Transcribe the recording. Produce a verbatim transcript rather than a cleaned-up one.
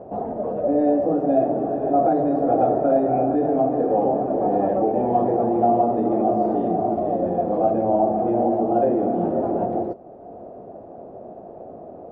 そうですね、若い選手がたくさん出てますけど、えー、僕も負けずに頑張っていきますし、えー、若手も見本となれるように